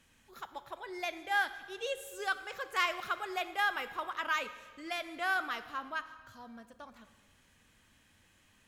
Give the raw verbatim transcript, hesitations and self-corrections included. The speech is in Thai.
บอกคำว่า lender อีนี่เสือกไม่เข้าใจว่าคำว่า lender หมายความว่าอะไร lender หมายความว่าคอมมันจะต้องทำ